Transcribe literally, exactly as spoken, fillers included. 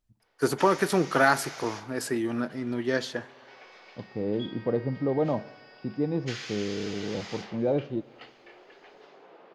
Se supone que es un clásico ese Inuyasha. Ok, y por ejemplo, bueno, si tienes este, oportunidades